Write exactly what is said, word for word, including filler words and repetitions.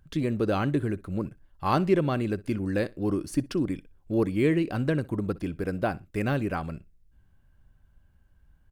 நூற்று எண்பது ஆண்டுகளுக்கு முன் ஆந்திர மாநிலத்தில் உள்ள ஒரு சிற்றூரில் ஓர் ஏழை அந்தணக் குடும்பத்தில் பிறந்தான் தெனாலிராமன்.